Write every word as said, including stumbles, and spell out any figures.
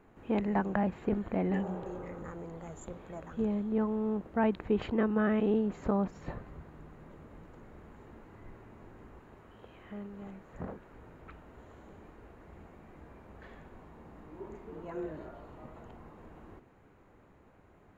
Yan lang guys, simple lang. Hindi na namin guys, simple lang. Yan, yung fried fish na may sauce. Yan guys. Yummy.